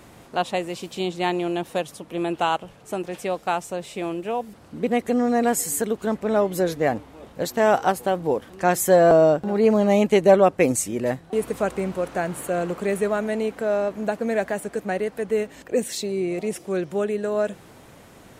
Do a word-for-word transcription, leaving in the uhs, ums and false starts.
la șaizeci și cinci de ani un efort suplimentar, să întreții o casă și un job. Bine că nu ne lasă să lucrăm până la optzeci de ani. Ăștia asta vor, ca să murim înainte de a lua pensiile. Este foarte important să lucreze oamenii, că dacă merg acasă cât mai repede, cresc și riscul bolilor.